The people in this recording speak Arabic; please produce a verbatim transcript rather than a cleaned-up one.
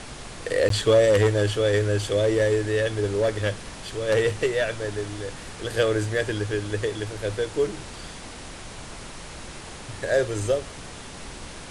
شويه هنا شويه هنا، شويه يعمل الواجهه، شويه يعمل الخوارزميات اللي في اللي في الخلفيه كله. ايوه بالظبط.